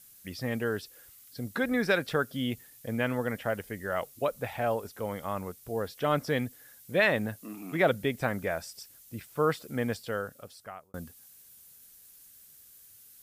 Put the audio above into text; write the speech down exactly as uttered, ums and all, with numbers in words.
Bernie Sanders, some good news out of Turkey, and then we're going to try to figure out what the hell is going on with Boris Johnson. Then mm-hmm. we got a big-time guest, the First Minister of Scotland.